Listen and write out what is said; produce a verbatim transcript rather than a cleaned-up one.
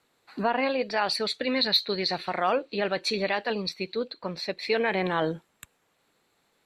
Va realitzar els seus primers estudis a Ferrol i el batxillerat a l'Institut Concepción Arenal.